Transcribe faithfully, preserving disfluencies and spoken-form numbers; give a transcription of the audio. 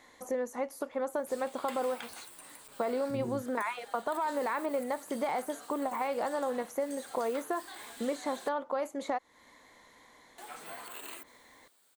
صحيت الصبح مثلًا سمعت خبر وِحِش، فاليوم إمم. يبوظ معايا، فطبعًا العامل النفسي ده أساس كل حاجة، أنا لو نفسيًا مش كويسة مش هاشتغل كويس مش ه